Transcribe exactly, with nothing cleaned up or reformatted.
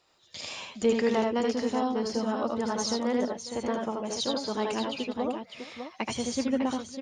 Dès que la plateforme sera opérationnelle, cette information sera gratuitement accessible partout.